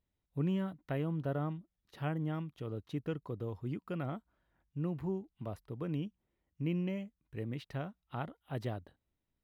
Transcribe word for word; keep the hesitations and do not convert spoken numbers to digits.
ᱩᱱᱤᱭᱟᱜ ᱛᱟᱭᱚᱢ ᱫᱟᱨᱟᱢ ᱪᱷᱟᱹᱲᱧᱟᱢ ᱪᱚᱞᱚᱛ ᱪᱤᱛᱟᱹᱨ ᱠᱚᱫᱚ ᱦᱩᱭᱩᱜ ᱠᱟᱱᱟ ᱱᱩᱵᱷᱩ ᱵᱟᱥᱛᱚᱵᱟᱱᱤ, ᱱᱤᱱᱱᱮ ᱯᱨᱮᱢᱤᱥᱴᱷᱟ ᱟᱨ ᱟᱡᱟᱫ ᱾